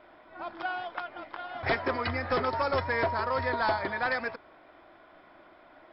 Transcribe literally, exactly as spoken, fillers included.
Este movimiento no solo se desarrolla en, la, en el área metropolitana.